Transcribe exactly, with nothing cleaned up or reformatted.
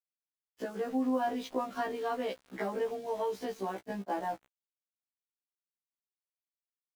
Zeure burua arriskuan jarri gabe, gaur egungo gauzez ohartzen zara.